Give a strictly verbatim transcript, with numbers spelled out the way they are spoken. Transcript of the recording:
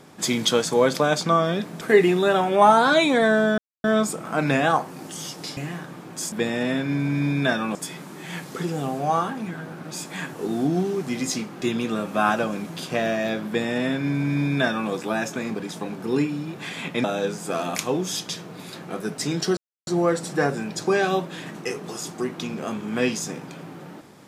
Teen Choice Awards last night. Pretty Little Liars announced. Yeah. It's been, I don't know. Pretty Little Liars. Ooh, did you see Demi Lovato and Kevin? I don't know his last name, but he's from Glee. And as a host of the Teen Choice Awards twenty twelve, it was freaking amazing.